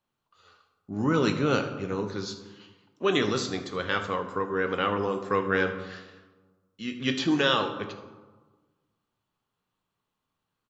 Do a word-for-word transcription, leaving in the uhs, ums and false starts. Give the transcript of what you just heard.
really good, you know, because when you're listening to a half-hour program, an hour-long program, you, you tune out.